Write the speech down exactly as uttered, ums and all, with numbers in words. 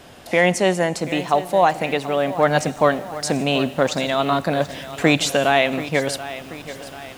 experiences and to be helpful, I think is really important. That's important to me personally. You know, I'm not going to preach that I am here to